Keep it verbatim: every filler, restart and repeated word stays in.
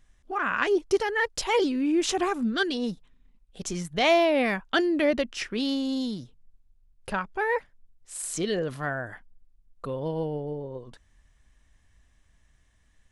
Why did I not tell you you should have money? It is there, under the tree. Copper, silver, gold.